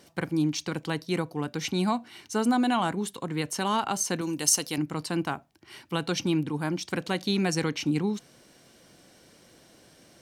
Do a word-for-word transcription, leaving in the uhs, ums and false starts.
V prvním čtvrtletí roku letošního zaznamenala růst o dvě celá sedm procenta. V letošním druhém čtvrtletí meziroční růst